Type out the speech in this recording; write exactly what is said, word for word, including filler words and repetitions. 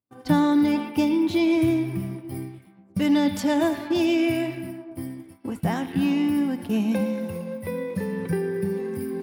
tonic and gin. Been a tough year without you again.